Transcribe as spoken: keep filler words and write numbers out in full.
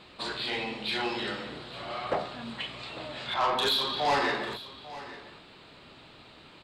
Luther King Junior How disappointed